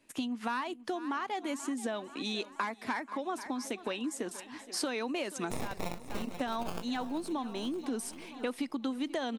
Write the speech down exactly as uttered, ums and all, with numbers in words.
Quem vai tomar a decisão e arcar com as consequências sou eu mesma, sabe? Então, em alguns momentos, eu fico duvidando